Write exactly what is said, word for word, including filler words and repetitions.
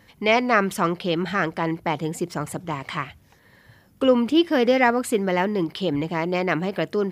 แนะนำสองเข็มห่างกัน แปดถึงสิบสอง สัปดาห์ค่ะกลุ่มที่เคยได้รับวัคซีนมาแล้วหนึ่งเข็มนะคะแนะนำให้กระตุ้น